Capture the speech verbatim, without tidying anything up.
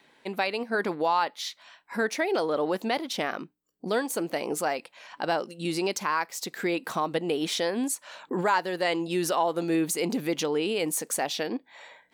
inviting her to watch her train a little with Medicham. Learn some things like about using attacks to create combinations rather than use all the moves individually in succession.